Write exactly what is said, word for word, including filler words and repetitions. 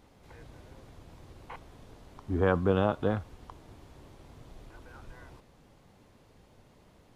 You have been out there?